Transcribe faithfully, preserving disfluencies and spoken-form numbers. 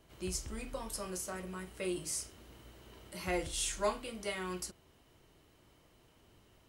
These three bumps on the side of my face had shrunken down to